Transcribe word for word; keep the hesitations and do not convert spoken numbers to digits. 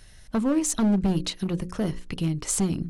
A voice on the beach under the cliff began to sing.